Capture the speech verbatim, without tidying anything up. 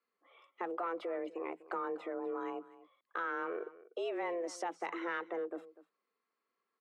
have gone through everything I've gone through in life. Um, even the stuff that happened before